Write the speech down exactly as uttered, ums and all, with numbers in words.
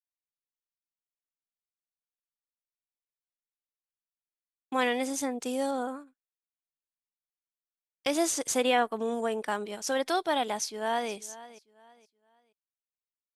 Bueno, en ese sentido, ese se- sería como un buen cambio, sobre todo para las ciudades.